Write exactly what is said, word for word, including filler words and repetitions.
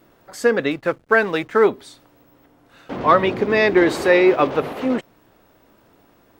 proximity to friendly troops. Army commanders say of the few